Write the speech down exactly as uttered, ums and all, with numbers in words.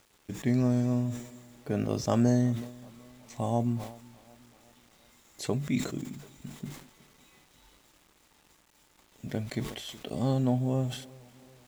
Die Dinger könnt ihr sammeln, farben, Zombie-Grün. Und dann gibt's da noch was.